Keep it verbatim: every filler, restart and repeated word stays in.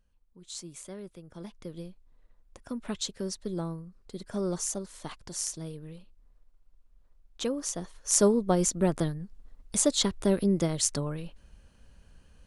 which sees everything collectively, the Comprachicos belong to the colossal fact of slavery. Joseph, sold by his brethren, is a chapter in their story.